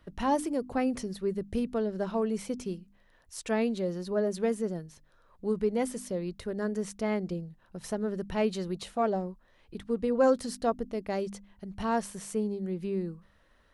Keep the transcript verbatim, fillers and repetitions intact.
The passing acquaintance with the people of the holy city, strangers as well as residents, will be necessary to an understanding of some of the pages which follow. It will be well to stop at the gate and pass the scene in review.